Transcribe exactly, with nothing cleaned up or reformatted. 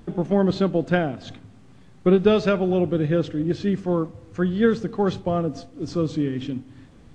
to perform a simple task. But it does have a little bit of history. You see, for, for years, the Correspondence Association